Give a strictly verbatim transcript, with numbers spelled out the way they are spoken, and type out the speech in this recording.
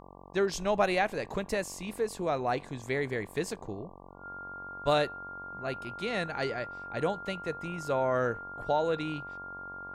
there's nobody after that. Quintez Cephas, who I like, who's very, very physical. But, like, again, I, I, I don't think that these are quality